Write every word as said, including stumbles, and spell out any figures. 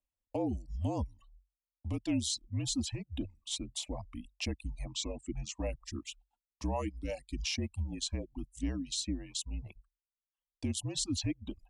"Oh, Mum, but there's Missus Higdon," said Sloppy, checking himself in his raptures, drawing back and shaking his head with very serious meaning. "There's Missus Higdon.